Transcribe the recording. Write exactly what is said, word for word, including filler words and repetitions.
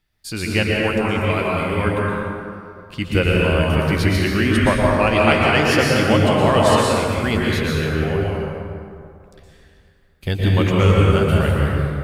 This is again four twenty-five New York. Keep that in mind. fifty-six degrees, partner body height today, seventy-one tomorrow, seventy-three in this area. Can't do much better than that, frankly.